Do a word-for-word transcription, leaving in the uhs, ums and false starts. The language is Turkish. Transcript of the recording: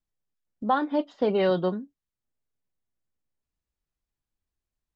Ben hep seviyordum.